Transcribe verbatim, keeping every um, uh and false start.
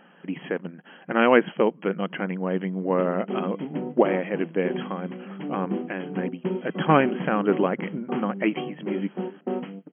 eighty-seven, and I always felt that Not Training Waving were uh, way ahead of their time, um, and maybe at times sounded like eighties music.